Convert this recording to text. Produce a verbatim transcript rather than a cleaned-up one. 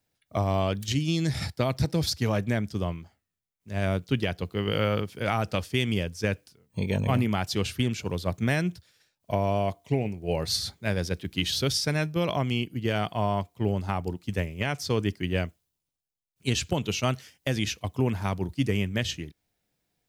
a Gene Tartakovsky, vagy nem tudom, tudjátok, által fémjegyzett igen, animációs igen. filmsorozat ment a Clone Wars nevezetű kis szösszenetből, ami ugye a klónháborúk idején játszódik, ugye, és pontosan ez is a klónháborúk idején mesél